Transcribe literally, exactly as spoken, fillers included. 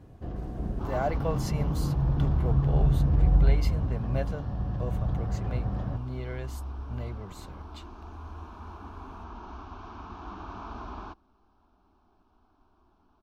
The article seems to propose replacing the method of approximate nearest neighbor search.